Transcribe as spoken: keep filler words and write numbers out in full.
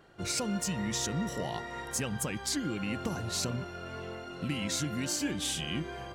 商机与神话将在这里诞生，历史与现实